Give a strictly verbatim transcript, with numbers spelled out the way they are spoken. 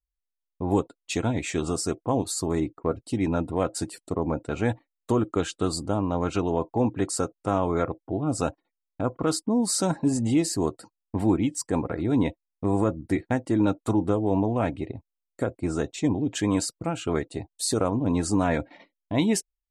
Вот вчера еще засыпал в своей квартире на двадцать втором этаже только что сданного жилого комплекса Тауэр Плаза, а проснулся здесь вот, в Урицком районе, в отдыхательно-трудовом лагере. Как и зачем, лучше не спрашивайте, все равно не знаю. А есть